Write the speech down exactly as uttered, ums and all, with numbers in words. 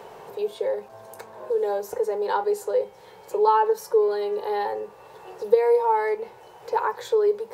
future. Who knows? Because, I mean, obviously, it's a lot of schooling, and it's very hard to actually become